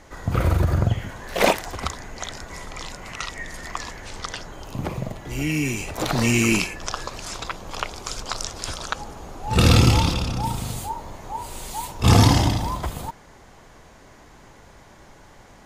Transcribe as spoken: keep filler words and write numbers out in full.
Nee, nee.